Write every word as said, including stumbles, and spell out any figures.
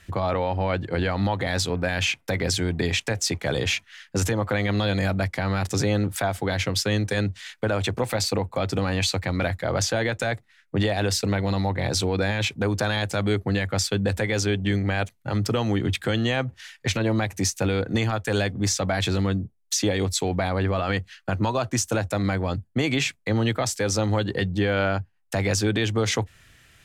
arról, hogy, hogy a magázódás, tegeződés, tetszikelés. Ez a témakör engem nagyon érdekel, mert az én felfogásom szerint én például, hogyha professzorokkal, tudományos szakemberekkel beszélgetek, ugye először megvan a magázódás, de utána általában ők mondják azt, hogy de tegeződjünk, mert nem tudom, úgy, úgy könnyebb, és nagyon megtisztelő. Néha tényleg visszabácsozom, hogy szia Jocóbá, vagy valami, mert maga a tiszteletem megvan. Mégis én mondjuk azt érzem, hogy egy tegeződésből sok